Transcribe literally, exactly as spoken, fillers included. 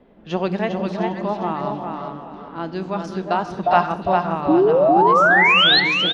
Je regrette, je regrette encore à, à devoir se battre par rapport à la reconnaissance de cette